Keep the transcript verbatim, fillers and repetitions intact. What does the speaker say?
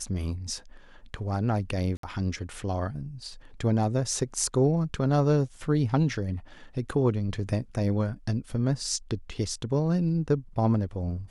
This means to one I gave a hundred florins, to another six score, to another three hundred, according to that they were infamous, detestable, and abominable.